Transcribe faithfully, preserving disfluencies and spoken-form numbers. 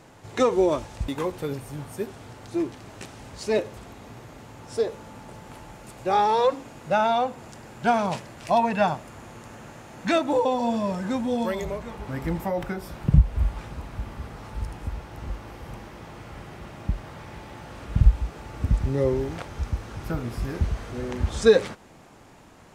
Good boy. You go to the zoo. Sit. Zoo. Sit. Sit. Down, down, down. All the way down. Good boy. Good boy. Bring him up. Make him focus. No. Tell him sit. No. Sit.